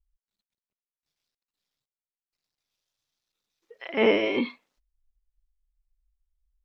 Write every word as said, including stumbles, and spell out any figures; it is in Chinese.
诶